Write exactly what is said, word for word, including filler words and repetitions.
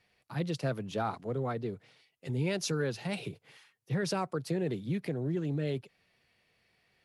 I just have a job. What do I do? And the answer is, hey, there's opportunity. You can really make